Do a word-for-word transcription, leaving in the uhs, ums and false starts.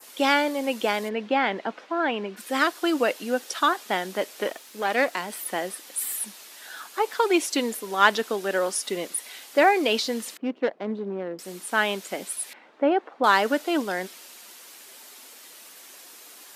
again and again and again, applying exactly what you have taught them that the letter S says S. I call these students logical literal students. They're our nation's future engineers and scientists. They apply what they learn